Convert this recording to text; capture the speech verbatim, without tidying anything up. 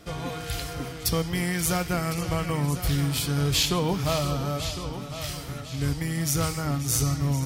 تو میزدن منو پیش شوهر، نمیزنن زنو